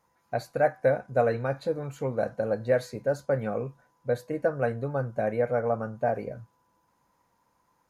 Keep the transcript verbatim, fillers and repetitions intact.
Es tracta de la imatge d'un soldat de l'exèrcit espanyol vestit amb la indumentària reglamentària.